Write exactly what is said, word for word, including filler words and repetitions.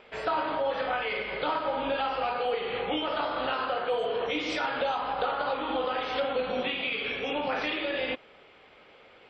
Satu mojabani, satu mengenal rakoi, mengasah menang rakoi. Insyaallah, datang lu mozari sedang berdiri, mengumpulkan